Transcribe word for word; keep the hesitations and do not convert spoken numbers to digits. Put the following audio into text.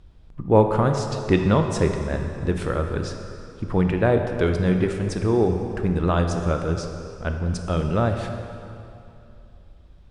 But while Christ did not say to men, live for others, he pointed out that there was no difference at all between the lives of others and one's own life.